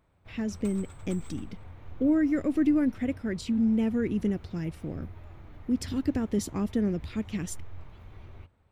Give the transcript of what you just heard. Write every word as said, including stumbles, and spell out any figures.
has been emptied. Or you're overdue on credit cards you never even applied for. We talk about this often on the podcast.